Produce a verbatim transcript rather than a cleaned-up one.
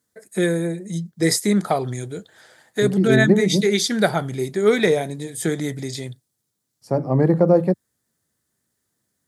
Eee, i desteğim kalmıyordu. Eee, bu Peki, evli dönemde, işte, miydin? eşim de hamileydi. Öyle, yani, d söyleyebileceğim. Sen Amerika'dayken